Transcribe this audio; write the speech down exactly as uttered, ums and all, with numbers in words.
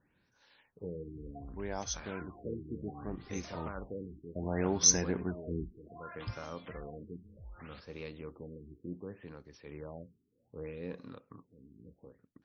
We asked uh, twenty different people, and they all said it was me. No sería yo quien lo visite, sino que sería, pues, no, no sé,